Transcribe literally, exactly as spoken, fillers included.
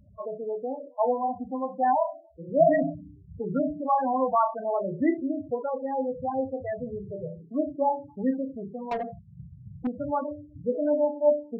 और कहते हैं और वहाँ की समझ क्या है वृक्ष, तो वृक्ष के बारे में हम बात करने वाले। वृक्ष वृक्ष होता क्या है, ये क्या है, इसे कैसे यूज करते हैं। वृक्ष क्या, वृक्ष सिस्टम वर्ड है, सिस्टम वर्ड जितने लोग को